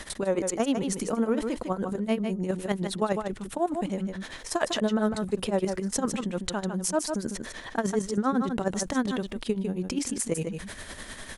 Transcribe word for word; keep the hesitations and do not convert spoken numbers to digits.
where its aim is the honorific one of enabling the offender's wife to perform for him such an amount of vicarious consumption of time and substance as is demanded by the standard of pecuniary decency.